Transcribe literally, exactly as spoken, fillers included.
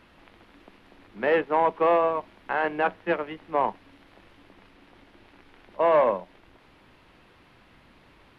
mais encore un asservissement. Or,